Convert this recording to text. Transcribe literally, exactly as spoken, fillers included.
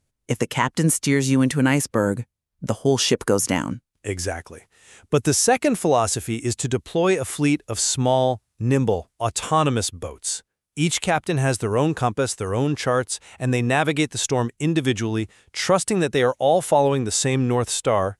If the captain steers you into an iceberg, the whole ship goes down. Exactly. But the second philosophy is to deploy a fleet of small, nimble, autonomous boats. Each captain has their own compass, their own charts, and they navigate the storm individually, trusting that they are all following the same North Star,